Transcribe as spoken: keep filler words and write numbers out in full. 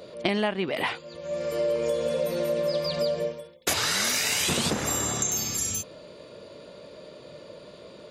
en la ribera.